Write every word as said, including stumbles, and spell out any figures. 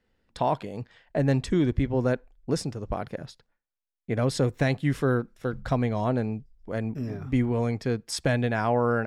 talking, and then two, the people that listen to the podcast. You know, so thank you for for coming on and and yeah. be willing to spend an hour